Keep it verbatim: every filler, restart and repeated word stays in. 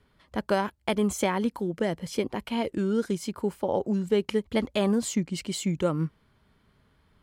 der gør, at en særlig gruppe af patienter kan have øget risiko for at udvikle blandt andet psykiske sygdomme.